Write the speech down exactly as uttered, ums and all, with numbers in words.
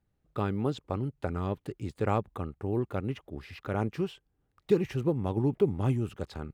کامہِ منٛز پنُن تناو تہٕ اضطراب کنٹرول کرنٕچ کوٗشش کران چھُس، تیٚلہ چھُس بہٕ مغلوب تہٕ مایوس گژھان۔